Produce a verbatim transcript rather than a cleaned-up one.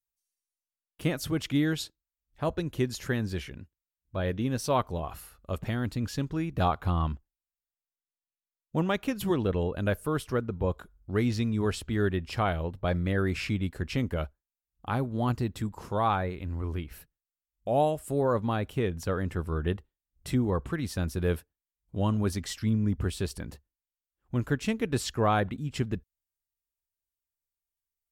Can't Switch Gears? Helping Kids Transition by Adina Sokoloff of parenting simply dot com. When my kids were little and I first read the book Raising Your Spirited Child by Mary Sheedy Kurchinka, I wanted to cry in relief. All four of my kids are introverted, two are pretty sensitive, one was extremely persistent. When Kurchinka described each of the